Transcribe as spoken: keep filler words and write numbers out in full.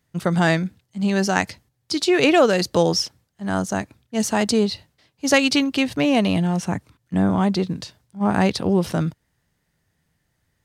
from home and he was like, did you eat all those balls? And I was like, yes, I did. He's like, you didn't give me any. And I was like, no, I didn't. I ate all of them.